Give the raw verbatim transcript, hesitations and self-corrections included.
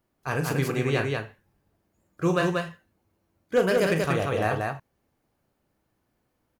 อ่านหนังสือพิมพ์วันนี้หรือยังรู้ไหมรู้ไหมเรื่องนั้นแกเป็นข่าวใหญ่ไปแล้ว